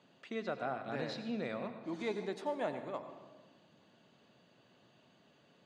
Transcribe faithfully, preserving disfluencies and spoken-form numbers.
피해자다라는 네. 식이네요. 여기에 근데 처음이 아니고요.